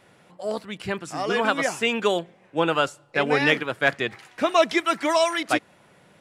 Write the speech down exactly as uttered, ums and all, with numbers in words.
All three campuses. Hallelujah. We don't have a single one of us that Amen. Were negative affected. Come on, give the glory to